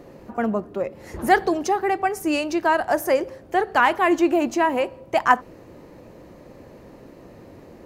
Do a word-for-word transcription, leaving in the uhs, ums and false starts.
आपण बघतोय। जर तुमच्याकडे पण सीएनजी कार असेल तर काय काळजी घ्यायची आहे ते